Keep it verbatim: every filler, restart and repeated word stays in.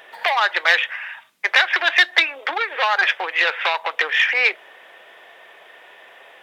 Pode, mas então se você tem duas horas por dia só com teus filhos,